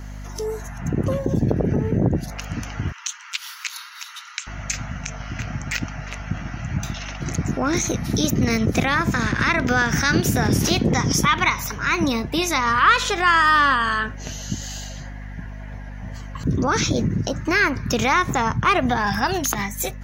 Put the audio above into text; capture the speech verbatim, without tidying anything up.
واحد اثنين ثلاثة أربعة خمسة ستة سبعة ثمانية تسعة عشرة. واحد اثنين ثلاثة أربعة خمسة ستة